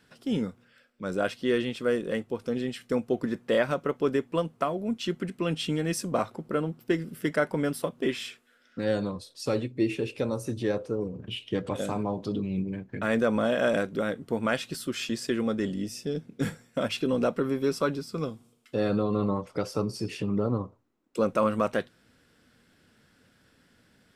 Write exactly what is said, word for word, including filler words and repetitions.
pouquinho. Mas acho que a gente vai, é importante a gente ter um pouco de terra para poder plantar algum tipo de plantinha nesse barco para não pe- ficar comendo só peixe. É, não, só de peixe acho que a nossa dieta acho que ia passar mal todo mundo, né, cara? Ainda mais, é, por mais que sushi seja uma delícia, acho que não dá para viver só disso não. É, não, não, não, ficar só no sushi não dá não. Plantar umas batatinhas